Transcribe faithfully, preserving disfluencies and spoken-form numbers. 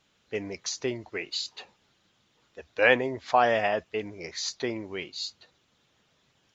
been extinguished. The burning fire had been extinguished.